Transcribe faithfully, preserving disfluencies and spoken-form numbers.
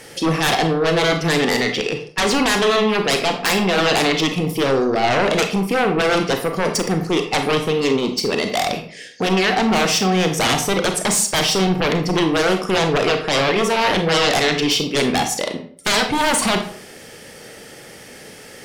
If you had unlimited time and energy. As you're navigating your breakup, I know that energy can feel low, and it can feel really difficult to complete everything you need to in a day. When you're emotionally exhausted, it's especially important to be really clear on what your priorities are and where your energy should be invested. Therapy has helped